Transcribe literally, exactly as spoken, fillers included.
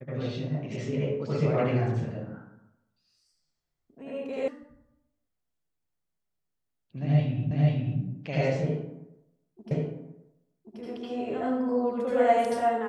Question है, इसलिए उस अकॉर्डिंग आंसर करना। नहीं नहीं, कैसे? क्योंकि अंगूर थोड़ा ऐसा